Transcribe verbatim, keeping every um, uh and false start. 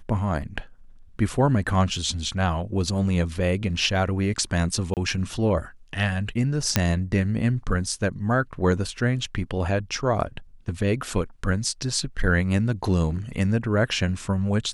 behind. Before my consciousness now was only a vague and shadowy expanse of ocean floor, and in the sand dim imprints that marked where the strange people had trod, the vague footprints disappearing in the gloom in the direction from which